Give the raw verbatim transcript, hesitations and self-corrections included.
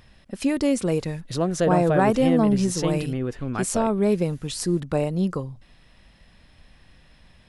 A few days later, as long as I while don't riding him, along his way, he saw a raven pursued by an eagle.